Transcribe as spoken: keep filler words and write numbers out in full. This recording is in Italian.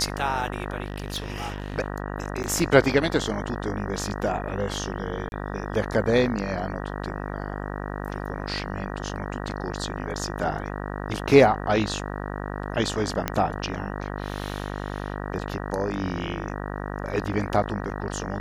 universitari, parecchi, insomma. Beh, eh, sì, praticamente sono tutte università, adesso le, le, le accademie hanno tutte un riconoscimento, sono tutti corsi universitari, il che ha, ha, i, ha i suoi svantaggi anche, perché poi è diventato un percorso molto